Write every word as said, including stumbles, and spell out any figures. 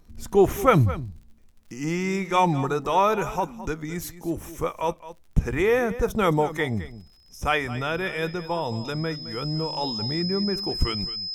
Skuffe. I gamle dager hadde vi skuffe av tre til snømåking. Senere er det vanlig med gjønn og aluminium i skuffen.